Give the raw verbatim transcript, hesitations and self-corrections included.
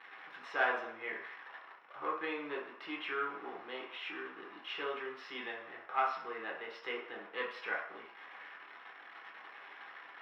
besides them here, hoping that the teacher will make sure that the children see them and possibly that they state them abstractly.